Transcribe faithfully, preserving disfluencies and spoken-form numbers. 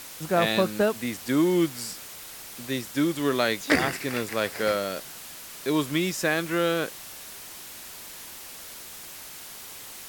Just got and fucked up. These dudes, these dudes were like asking us like, uh, it was me, Sandra,